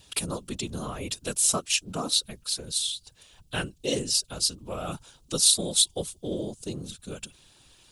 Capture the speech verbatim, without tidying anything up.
cannot be denied that such does exist, and is, as it were, the source of all things good.